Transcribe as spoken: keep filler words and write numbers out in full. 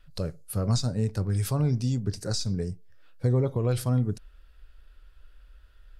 طيب فمثلا ايه، طب الفانل دي بتتقسم ليه؟ فاجي اقول لك والله الفانل بت...